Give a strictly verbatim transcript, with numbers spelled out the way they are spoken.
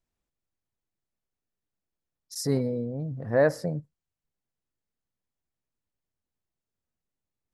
Sim, é sim.